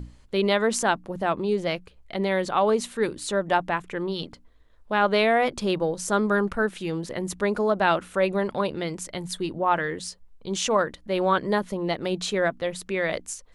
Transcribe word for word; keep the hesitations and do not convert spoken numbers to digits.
They never sup without music, and there is always fruit served up after meat. While they are at table, some burn perfumes and sprinkle about fragrant ointments and sweet waters. In short, they want nothing that may cheer up their spirits.